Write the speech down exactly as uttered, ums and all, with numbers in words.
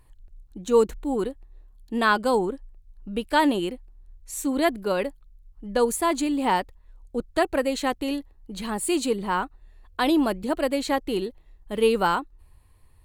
जोधपूर, नागौर, बिकानेर, सूरतगड, दौसा जिल्ह्यात, उत्तर प्रदेशातील झांसी जिल्हा आणि मध्य प्रदेशातील रेवा